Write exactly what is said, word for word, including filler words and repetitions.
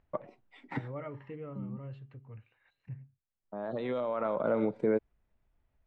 ورقة واكتبي وانا ورايا ست الكل. ايوه، ورقه وقلم وكتابة.